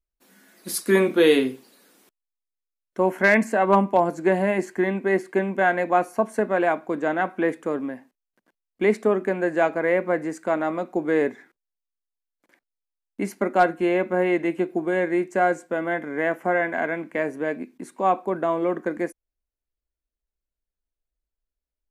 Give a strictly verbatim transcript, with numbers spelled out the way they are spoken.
Screen पे। तो friends अब हम पहुंच गए हैं स्क्रीन पे। स्क्रीन पे आने के बाद सबसे पहले आपको जाना है प्ले स्टोर में। प्ले स्टोर के अंदर जाकर ऐप है जिसका नाम है कुबेर। इस प्रकार की ऐप है ये, देखिए Kuber recharge payment refer and earn cashback. इसको आपको डाउनलोड करके